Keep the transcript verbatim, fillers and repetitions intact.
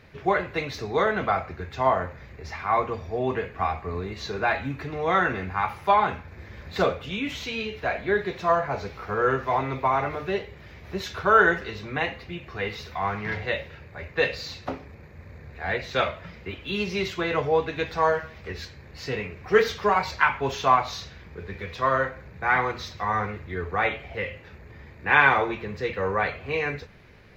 Important things to learn about the guitar is how to hold it properly so that you can learn and have fun. So, do you see that your guitar has a curve on the bottom of it? This curve is meant to be placed on your hip, like this. Okay, so the easiest way to hold the guitar is sitting crisscross applesauce with the guitar balanced on your right hip. Now we can take our right hand